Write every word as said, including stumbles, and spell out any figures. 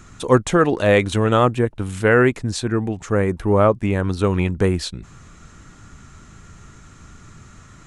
or turtle eggs are an object of very considerable trade throughout the Amazonian basin.